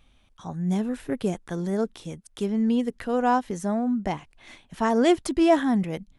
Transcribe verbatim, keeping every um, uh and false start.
I'll never forget the little kid's giving me the coat off his own back if I live to be a hundred.